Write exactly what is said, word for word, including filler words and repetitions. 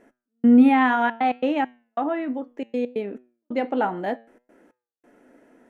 Nja, nej, jag har ju bott i bodde jag på landet.